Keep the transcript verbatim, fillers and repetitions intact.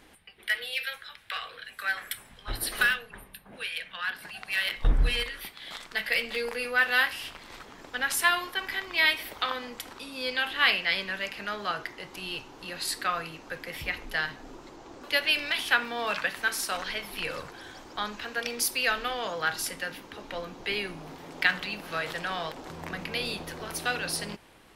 Da ni fel pobl yn gweld lot fawr fwy o arddriwiau o wyrdd nac o unrhyw liw arall. Mae yna sawl damcaniaeth, ond un o'r rhain a un o'r rhai canolog ydy i osgoi bygythiadau. Dio ddim mella mor berthnasol heddiw, ond pan da ni'n sbio nôl ar sut oedd pobl yn byw ganrifoedd yn ôl, mae'n gwneud lot fawr o syniad.